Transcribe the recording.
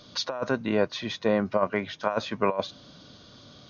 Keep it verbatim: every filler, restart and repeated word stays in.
Lidstaten die het systeem van registratiebelasting